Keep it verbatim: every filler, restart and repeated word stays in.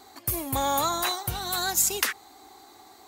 maasit